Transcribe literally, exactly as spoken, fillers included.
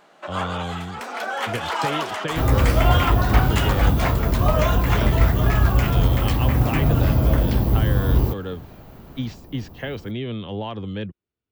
Um, again, save save for friggin' uh, outside of that, the entire sort of east East Coast and even a lot of the Midwest.